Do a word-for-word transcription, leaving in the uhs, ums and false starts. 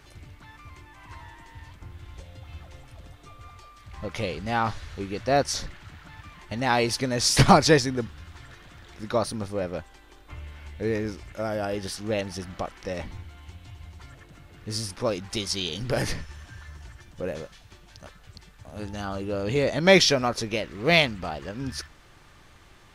Okay, now we get that. And now he's gonna start chasing the the Gossamer forever. It is, uh, he just rams his butt there. This is quite dizzying, but whatever. Now we go here and make sure not to get ran by them.